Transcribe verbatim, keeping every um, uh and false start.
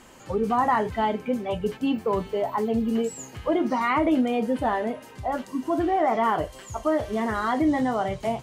ഒരുപാട് ആൾക്കാർക്ക് negative thought അല്ലെങ്കിൽ ഒരു ബാഡ് ഇമേജസ് ആണ് പൊതുവേ വരാറ്. അപ്പോൾ ഞാൻ ആദ്യം തന്നെ പറയട്ടെ,